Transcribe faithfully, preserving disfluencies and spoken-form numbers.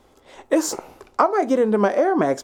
It's I might get into my Air Max